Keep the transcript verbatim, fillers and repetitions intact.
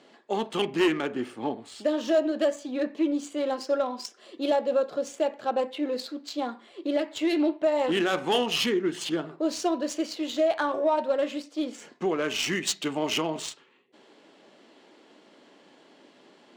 Entendez ma défense. D'un jeune audacieux, punissez l'insolence. Il a de votre sceptre abattu le soutien. Il a tué mon père. Il a vengé le sien. Au sang de ses sujets, un roi doit la justice. Pour la juste vengeance,